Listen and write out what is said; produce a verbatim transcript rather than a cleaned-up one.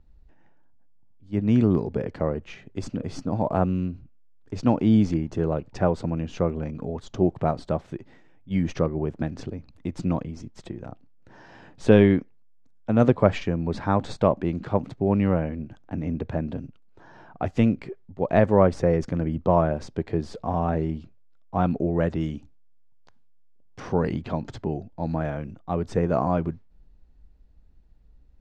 you need a little bit of courage. It's not, it's not, um, it's not easy to like tell someone you're struggling or to talk about stuff that you struggle with mentally. It's not easy to do that. So another question was how to start being comfortable on your own and independent. I think whatever I say is going to be biased because I, I'm already pretty comfortable on my own. I would say that I would